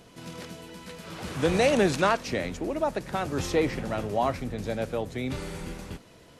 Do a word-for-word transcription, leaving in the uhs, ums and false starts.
The name has not changed, but what about the conversation around Washington's N F L team?